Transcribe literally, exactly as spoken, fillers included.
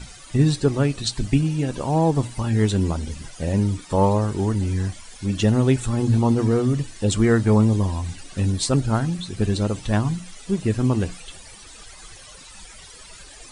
His delight is to be at all the fires in London, and far or near, we generally find him on the road as we are going along, and sometimes, if it is out of town, we give him a lift.